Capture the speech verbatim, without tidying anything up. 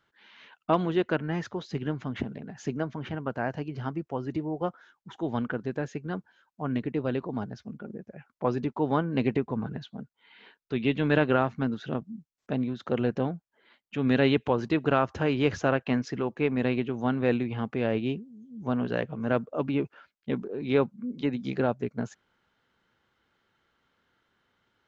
अब मुझे करना है इसको सिग्नम फंक्शन लेना है। सिग्नम फंक्शन में बताया था कि जहाँ भी पॉजिटिव होगा उसको वन कर देता है सिग्नम, और नेगेटिव वाले को माइनस वन कर देता है। पॉजिटिव को वन, नेगेटिव को माइनस वन। तो ये जो मेरा ग्राफ, मैं दूसरा पेन यूज कर लेता हूँ। जो मेरा ये पॉजिटिव ग्राफ था ये सारा कैंसिल होके मेरा ये जो वन वैल्यू यहाँ पे आएगी वन हो जाएगा मेरा। अब ये ये ये ये, ये ग्राफ देखना